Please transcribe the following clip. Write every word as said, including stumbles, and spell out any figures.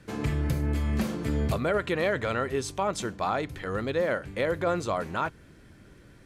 American Air Gunner is sponsored by Pyramyd Air. Air guns are not